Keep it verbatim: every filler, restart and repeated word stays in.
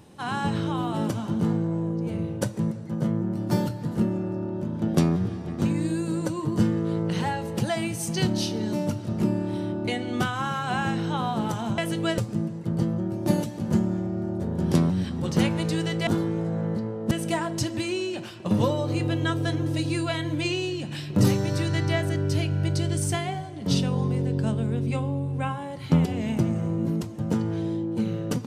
Nothing for you and me. Take me to the desert, take me to the sand, and show me the color of your right hand.